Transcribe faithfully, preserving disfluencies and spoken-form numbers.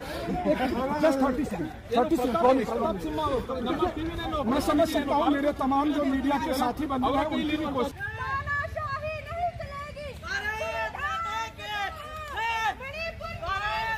Just thirty seconds. thirty seconds. मैं समझ सकता हूँ मेरे तमाम जो मीडिया के साथी बंधु हैं उनकी भी कोशिश।